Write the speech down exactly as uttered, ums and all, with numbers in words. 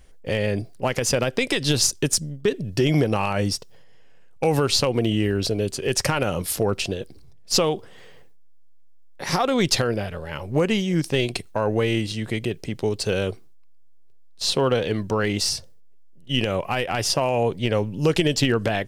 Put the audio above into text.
And like I said, I think it just, it's been demonized over so many years, and it's, it's kind of unfortunate. So how do we turn that around? What do you think are ways you could get people to sort of embrace, you know, I, I saw, you know, looking into your back